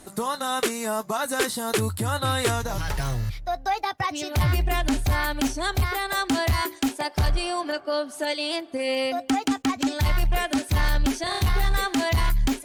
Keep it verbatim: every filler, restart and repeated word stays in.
Tô na minha base achando que eu não ia dar. Tô doida pra te dar. Me chame pra dançar, me chame pra namorar. Sacode o meu corpo soliente. Tô doida pra te dar. Me leve pra dançar, me chame pra namorar.